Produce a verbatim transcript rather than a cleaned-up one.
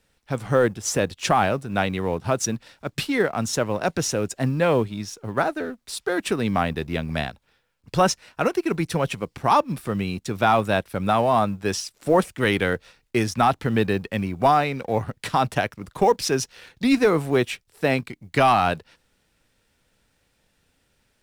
have heard said child, nine-year-old Hudson, appear on several episodes and know he's a rather spiritually minded young man. Plus, I don't think it'll be too much of a problem for me to vow that from now on, this fourth grader is not permitted any wine or contact with corpses, neither of which, thank God,